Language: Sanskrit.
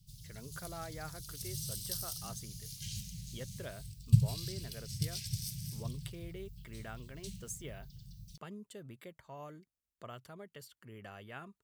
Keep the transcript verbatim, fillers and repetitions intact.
शृङ्खलायाः कृते सज्जः आसीत्, यत्र बाम्बेनगरस्य वङ्खेडे क्रीडाङ्गणे तस्य पञ्चविकेट्हाल् प्रथमटेस्ट्क्रीडायां